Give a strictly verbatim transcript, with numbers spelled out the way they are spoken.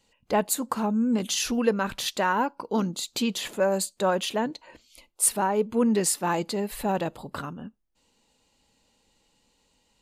Dazu kommen mit Schule macht stark und Teach First Deutschland zwei bundesweite Förderprogramme.